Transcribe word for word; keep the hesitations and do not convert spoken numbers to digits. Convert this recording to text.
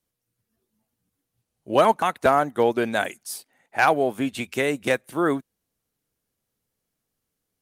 Welcome, Locked On Golden Knights. How will V G K get through